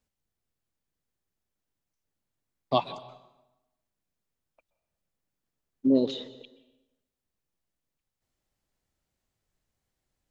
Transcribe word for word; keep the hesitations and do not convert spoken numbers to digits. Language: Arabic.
صح. ماشي.